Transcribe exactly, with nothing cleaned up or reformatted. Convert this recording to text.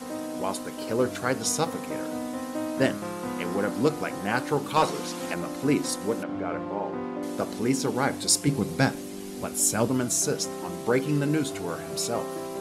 whilst the killer tried to suffocate her. Then, it would have looked like natural causes and the police wouldn't have got involved. The police arrived to speak with Beth, but seldom insist on breaking the news to her himself.